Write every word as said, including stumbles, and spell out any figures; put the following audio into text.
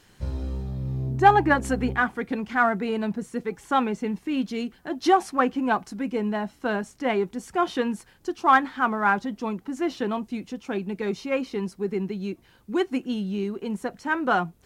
Delegates at the African, Caribbean and Pacific Summit in Fiji are just waking up to begin their first day of discussions to try and hammer out a joint position on future trade negotiations within the U with the E U in September.